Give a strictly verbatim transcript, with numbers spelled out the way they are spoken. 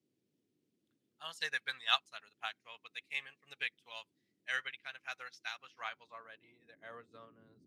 I don't say they've been the outsider of the Pac twelve, but they came in from the Big twelve. Everybody kind of had their established rivals already, the Arizonas,